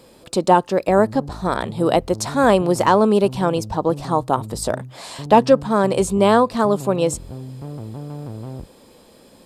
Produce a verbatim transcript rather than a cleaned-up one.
to Doctor Erica Pan, who at the time was Alameda County's public health officer. Doctor Pan is now California's